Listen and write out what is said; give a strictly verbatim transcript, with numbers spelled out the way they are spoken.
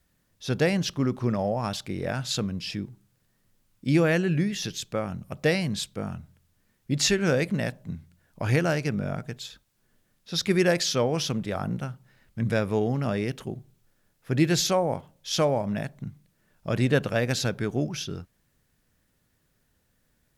så dagen skulle kunne overraske jer som en tyv. I er jo alle lysets børn og dagens børn. Vi tilhører ikke natten, og heller ikke mørket. Så skal vi da ikke sove som de andre, men være vågne og ædru. For de, der sover, sover om natten, og de, der drikker sig beruset,